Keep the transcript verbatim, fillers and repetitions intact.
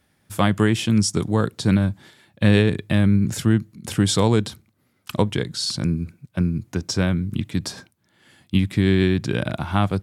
vibrations that worked in a uh, um, through through solid objects, and and that um, you could you could uh, have a